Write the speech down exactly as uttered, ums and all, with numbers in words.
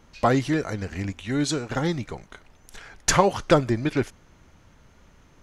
Speichel eine religiöse Reinigung. Taucht dann den Mittelfinger